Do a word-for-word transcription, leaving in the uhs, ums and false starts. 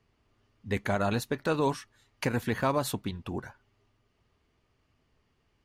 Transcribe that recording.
de cara al espectador que reflejaba su pintura.